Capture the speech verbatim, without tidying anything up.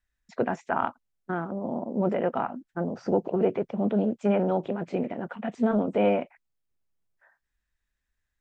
宿田したあのモデルがあのすごく売れてて、本当に一年納期待ちみたいな形なので、